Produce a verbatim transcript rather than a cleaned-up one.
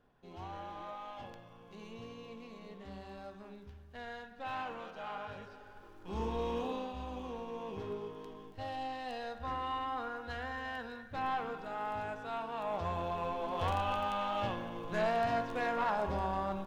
In heaven and paradise, ooh, heaven and paradise, oh, that's where I want